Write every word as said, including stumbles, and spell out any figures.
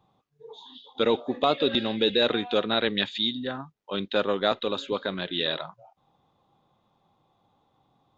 Preoccupato di non veder ritornare mia figlia, ho interrogato la sua cameriera.